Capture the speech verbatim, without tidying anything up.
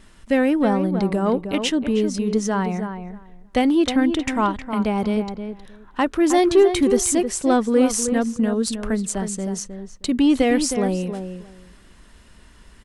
Very well, Indigo, it shall be as you desire. Then he turned to Trot and added, I present you to the six lovely snub-nosed princesses, to be their slave.